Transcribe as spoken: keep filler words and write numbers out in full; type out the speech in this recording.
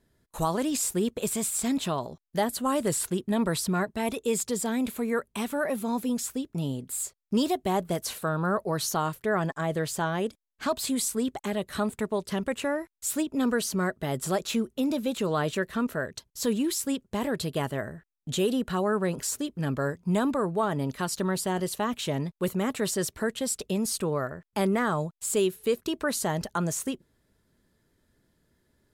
Quality sleep is essential. That's why the Sleep Number Smart Bed is designed for your ever-evolving sleep needs. Need a bed that's firmer or softer on either side? Helps you sleep at a comfortable temperature? Sleep Number Smart Beds let you individualize your comfort, so you sleep better together. J D Power ranks Sleep Number number one in customer satisfaction with mattresses purchased in-store. And now, save fifty percent on the Sleep